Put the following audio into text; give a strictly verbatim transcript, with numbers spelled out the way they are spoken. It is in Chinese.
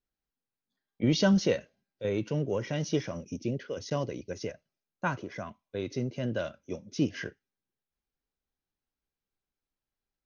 余乡县为中国山西省已经撤销的一个县，大体上为今天的永济市。